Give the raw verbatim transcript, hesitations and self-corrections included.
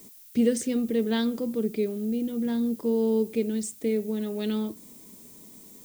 Pido siempre blanco porque un vino blanco que no esté bueno, bueno,